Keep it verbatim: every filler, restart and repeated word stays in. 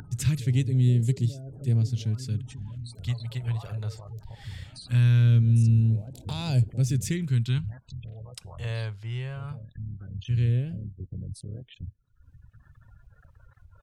Die Zeit vergeht irgendwie wirklich dermaßen schnell Zeit. Geht, geht mir nicht anders. Ähm, ah, was ich erzählen könnte, äh, wer wäre